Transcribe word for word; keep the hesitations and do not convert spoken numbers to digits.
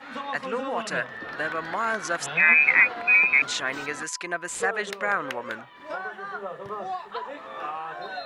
At low water, there were miles of shining as the skin of a savage brown woman.